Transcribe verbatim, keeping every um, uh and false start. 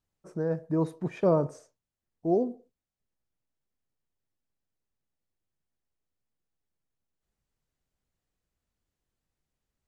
né? Deus puxa antes. Ou,